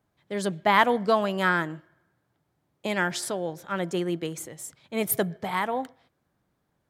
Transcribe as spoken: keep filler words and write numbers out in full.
There's a battle going on in our souls on a daily basis. And it's the battle